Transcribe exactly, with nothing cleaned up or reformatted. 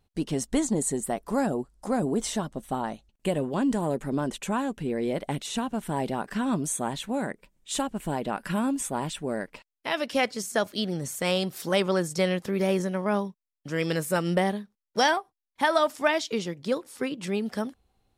Because businesses that grow, grow with Shopify. Get a one dollar per month trial period at shopify.com slash work. Shopify.com slash work. Ever catch yourself eating the same flavorless dinner three days in a row? Dreaming of something better? Well, HelloFresh is your guilt-free dream come